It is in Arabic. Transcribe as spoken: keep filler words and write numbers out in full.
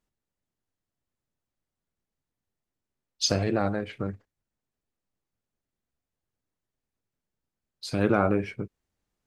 سهل عليا شوية. سهل عليا شوية.